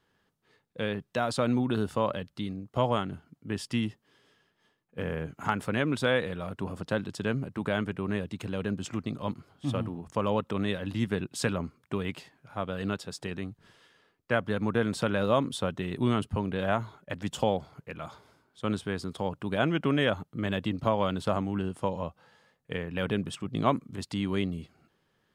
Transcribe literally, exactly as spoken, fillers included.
Øh, der er så en mulighed for, at dine pårørende, hvis de øh, har en fornemmelse af, eller du har fortalt det til dem, at du gerne vil donere, de kan lave den beslutning om, mm-hmm. så du får lov at donere alligevel, selvom du ikke har været inde og tage stilling. Der bliver modellen så lavet om, så det udgangspunktet er, at vi tror, eller sundhedsvæsenet tror, at du gerne vil donere, men at dine pårørende så har mulighed for at øh, lave den beslutning om, hvis de er uenige.